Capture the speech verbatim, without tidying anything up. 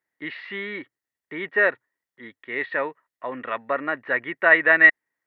ಇಶ್ಶೀ teacher, ಈ ಕೇಶವ್ ಅವ್ನ್ ರಬ್ಬರ್ನ ಜಗೀತಾ ಇದ್ದಾನೆ.